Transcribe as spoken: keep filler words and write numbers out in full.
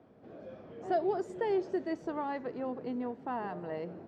So what stage did this arrive at your in your family?